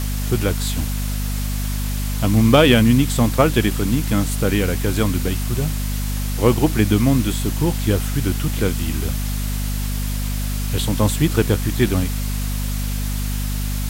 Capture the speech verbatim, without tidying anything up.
Peu de l'action. À Mumbai, un unique centrale téléphonique installée à la caserne de Baikuda regroupe les demandes de secours qui affluent de toute la ville. Elles sont ensuite répercutées dans les